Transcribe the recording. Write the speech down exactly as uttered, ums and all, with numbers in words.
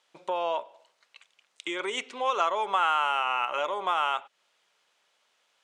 un po' il ritmo. La Roma, la Roma